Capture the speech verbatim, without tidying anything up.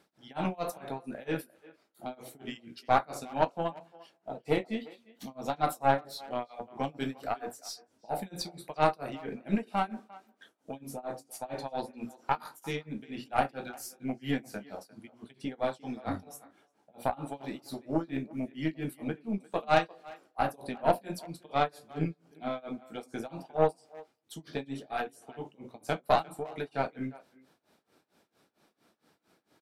Januar zweitausendelf äh, für die Sparkasse Nordhorn äh, tätig. Äh, seinerzeit äh, begonnen bin ich als Baufinanzierungsberater hier in Emlichheim und seit zweitausendachtzehn bin ich Leiter des Immobiliencenters. Und wie du richtigerweise schon gesagt hast, äh, verantworte ich sowohl den Immobilienvermittlungsbereich als auch den Baufinanzierungsbereich, bin äh, für das Gesamthaus zuständig als Produkt- und Konzeptverantwortlicher im